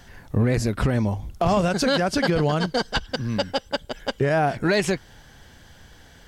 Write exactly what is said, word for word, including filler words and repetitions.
Razor Cremo. Oh, that's a that's a good one. Mm. Yeah. Razor